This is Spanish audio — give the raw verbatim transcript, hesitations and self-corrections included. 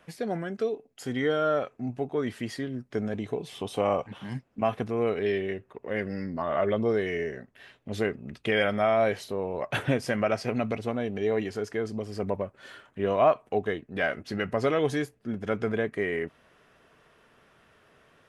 este momento sería un poco difícil tener hijos, o sea, Ujú. más que todo eh, co- em, a- hablando de, no sé, que de la nada esto se embaraza una persona y me diga, oye, ¿sabes qué? Vas a ser papá. Y yo, ah, ok, ya, si me pasara algo así, literal tendría que